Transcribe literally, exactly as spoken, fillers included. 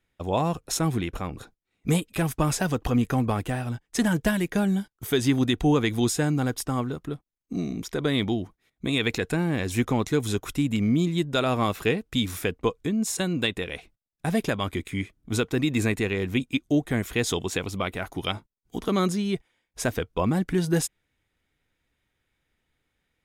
avoir sans vous les prendre. Mais quand vous pensez à votre premier compte bancaire, tu sais, dans le temps à l'école, là, vous faisiez vos dépôts avec vos scènes dans la petite enveloppe. Là. Hum, c'était bien beau. Mais avec le temps, ce vieux compte-là vous a coûté des milliers de dollars en frais, puis vous ne faites pas une scène d'intérêt. Avec la Banque Q, vous obtenez des intérêts élevés et aucun frais sur vos services bancaires courants. Autrement dit, ça fait pas mal plus de...